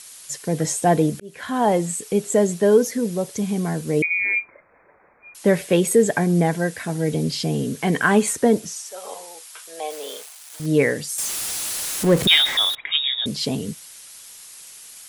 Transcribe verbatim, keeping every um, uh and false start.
for the study because it says those who look to him are radiant. Their faces are never covered in shame. And I spent so many years with shame.